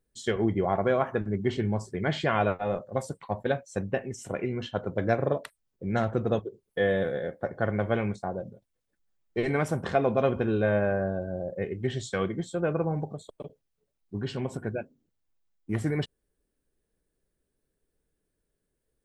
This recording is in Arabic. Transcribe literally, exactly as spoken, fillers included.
سعودي وعربيه واحده من الجيش المصري ماشيه على راس القافله، صدقني اسرائيل مش هتتجرأ انها تضرب آه، كرنفال المساعدات ده. لان مثلا تخيل لو ضربت ال- آه، الجيش السعودي، الجيش السعودي هيضربها من بكره الصبح، والجيش المصري كذلك. يا سيدي مش